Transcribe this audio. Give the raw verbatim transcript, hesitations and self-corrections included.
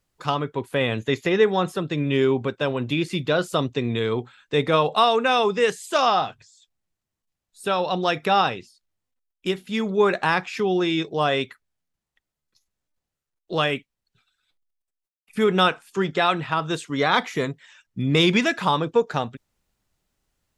comic book fans. They say they want something new, but then when D C does something new, they go, oh no, this sucks. So I'm like, guys, if you would actually like, like, if you would not freak out and have this reaction, maybe the comic book company